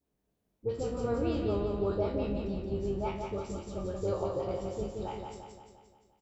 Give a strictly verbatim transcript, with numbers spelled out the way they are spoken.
The temporary will will then be reviewed using net proceeds from the sale of the existing flat.